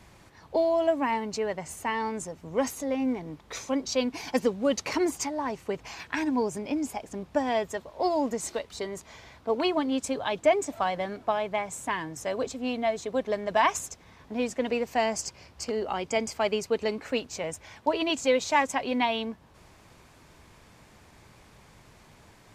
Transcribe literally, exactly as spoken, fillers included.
All around you are the sounds of rustling and crunching as the wood comes to life with animals and insects and birds of all descriptions. But we want you to identify them by their sounds. So which of you knows your woodland the best? And who's going to be the first to identify these woodland creatures? What you need to do is shout out your name